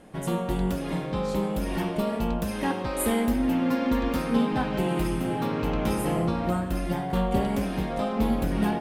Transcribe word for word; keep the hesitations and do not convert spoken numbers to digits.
自別是靠近急症，你百年，生活也靠近。